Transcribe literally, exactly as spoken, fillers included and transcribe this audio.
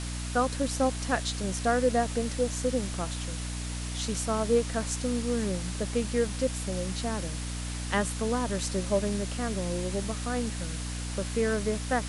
felt herself touched and started up into a sitting posture. She saw the accustomed room, the figure of Dixon in shadow, as the latter stood holding the candle a little behind her, for fear of the effect